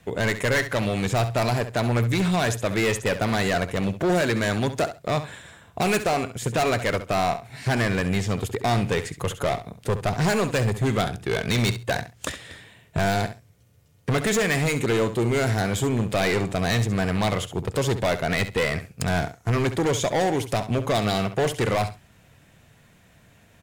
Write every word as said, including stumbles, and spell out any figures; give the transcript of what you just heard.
eli rekkamummi saattaa lähettää mulle vihaista viestiä tämän jälkeen mun puhelimeen, mutta oh, annetaan se tällä kertaa hänelle niin sanotusti anteeksi, koska tota, hän on tehnyt hyvän työn, nimittäin. Ää, Tämä kyseinen henkilö joutui myöhään sunnuntai-iltana ensimmäinen marraskuuta tosipaikan eteen. Hän oli tulossa Oulusta mukanaan postira